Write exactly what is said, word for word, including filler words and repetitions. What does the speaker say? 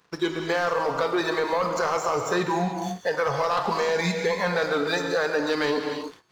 jonde maire mo ganduɗo ñeme mawɗo Hassan Seydou e nder hoorako mairie ɓen enda nder ñeme